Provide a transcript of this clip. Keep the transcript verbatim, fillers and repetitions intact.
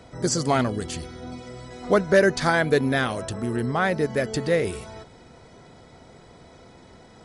This is Lionel Richie. What better time than now to be reminded that today